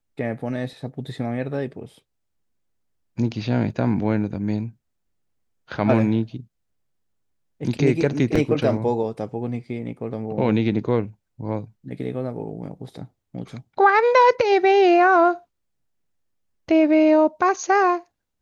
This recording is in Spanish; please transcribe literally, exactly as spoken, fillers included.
que me pones esa putísima mierda y pues, Nicky Jam es tan bueno también. Jamón vale. Nicky. Es ¿Y que qué, qué Nicky, Nicky artista Nicole escuchás vos? tampoco, tampoco Nicky Nicole Oh, tampoco. Nicky Nicole. God. Nicky Nicole tampoco me gusta mucho. Cuando te veo, te veo pasar.